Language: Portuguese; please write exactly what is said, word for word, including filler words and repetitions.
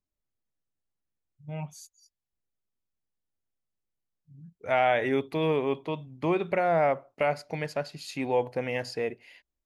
Nossa. Ah, eu tô, eu tô doido pra, pra começar a assistir logo também a série.